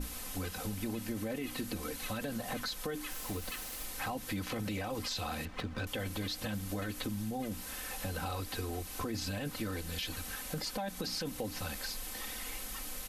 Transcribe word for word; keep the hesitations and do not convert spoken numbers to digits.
with whom you would be ready to do it. Find an expert who would help you from the outside to better understand where to move and how to present your initiative. And start with simple things.